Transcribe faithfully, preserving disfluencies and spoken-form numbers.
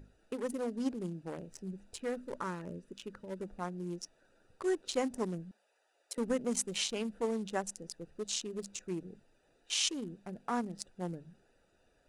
It was in a wheedling voice and with tearful eyes that she called upon these good gentlemen to witness the shameful injustice with which she was treated, she, an honest woman.